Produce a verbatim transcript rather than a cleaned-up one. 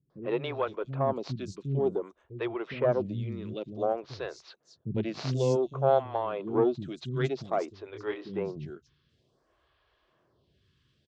Had anyone but Thomas stood before them, they would have shattered the Union left long since, but his slow, calm mind rose to its greatest heights and the greatest danger.